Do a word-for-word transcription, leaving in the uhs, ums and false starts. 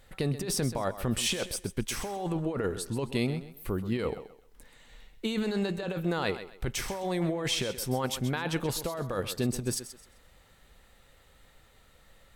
and disembark from ships that patrol the waters looking for you. Even in the dead of night, patrolling warships launch magical starbursts into the